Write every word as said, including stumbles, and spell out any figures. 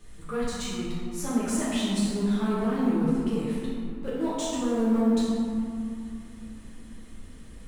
With gratitude, some exceptions to the high value of the gift, but not to our own